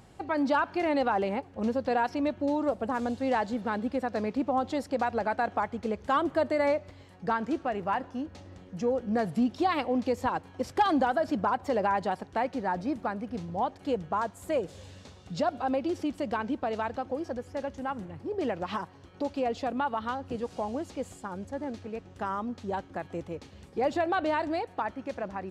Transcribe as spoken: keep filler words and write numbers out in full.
पंजाब के रहने वाले हैं। उन्नीस सौ तिरासी में पूर्व प्रधानमंत्री राजीव गांधी के साथ अमेठी पहुंचे। इसके बाद लगातार पार्टी के लिए काम करते रहे। गांधी परिवार की जो नजदीकियां हैं उनके साथ, इसका अंदाजा इसी बात से लगाया जा सकता है कि राजीव गांधी की मौत के बाद से जब अमेठी सीट से गांधी परिवार का कोई सदस्य अगर चुनाव नहीं भी लड़ रहा तो के एल शर्मा वहां के जो कांग्रेस के सांसद हैं उनके लिए काम किया करते थे। के एल शर्मा बिहार में पार्टी के प्रभारी